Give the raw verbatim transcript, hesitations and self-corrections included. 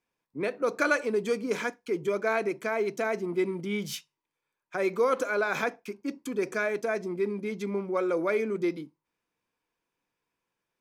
neɗɗo kala ina jogii hakke jogaade kayitaaji ngendiiji, hay gooto alaa hakke ittude kayitaaji ngendiiji mum walla waylude ɗi.